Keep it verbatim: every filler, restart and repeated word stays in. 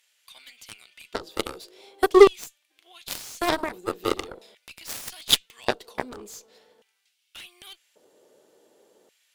commenting on people's videos, at least watch some of the video, because such broad comments